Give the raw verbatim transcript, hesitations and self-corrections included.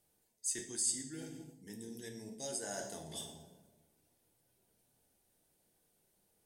C'est possible, mais nous n'aimons pas à attendre.